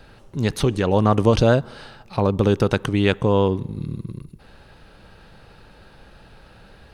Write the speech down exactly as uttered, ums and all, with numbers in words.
něco dělo na dvoře, ale byly to takový jako